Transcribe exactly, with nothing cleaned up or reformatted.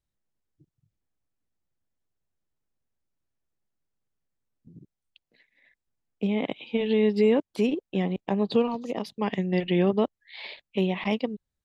هي هي الرياضيات دي، يعني انا طول عمري اسمع ان الرياضة هي حاجة